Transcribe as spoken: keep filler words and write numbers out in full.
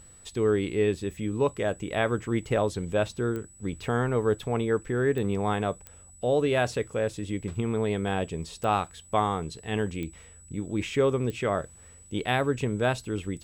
story is if you look at the average retail's investor return over a twenty-year period and you line up all the asset classes you can humanly imagine, stocks, bonds, energy, you, we show them the chart. The average investor's return